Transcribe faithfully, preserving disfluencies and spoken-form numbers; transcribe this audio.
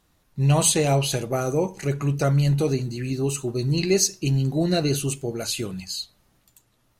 No se ha observado reclutamiento de individuos juveniles en ninguna de sus poblaciones.